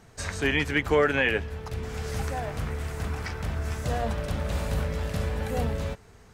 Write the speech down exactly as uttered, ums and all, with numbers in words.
So you need to be coordinated.